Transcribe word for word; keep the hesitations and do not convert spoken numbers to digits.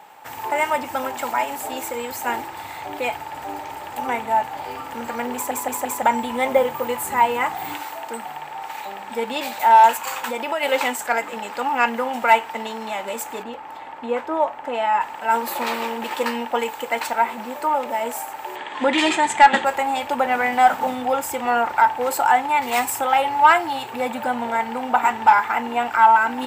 Kalian wajib banget cobain sih, seriusan. Kayak oh my god, teman-teman bisa bisa bisa bandingan dari kulit saya tuh. Jadi uh, jadi body lotion Scarlett ini tuh mengandung brightening-nya guys. Jadi dia tuh kayak langsung bikin kulit kita cerah gitu loh guys. Body lotion Scarlett Whitening itu benar-benar unggul sih menurut aku. Soalnya nih ya, selain wangi, dia juga mengandung bahan-bahan yang alami